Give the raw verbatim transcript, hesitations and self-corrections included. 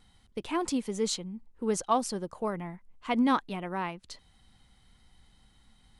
The county physician, who was also the coroner, had not yet arrived.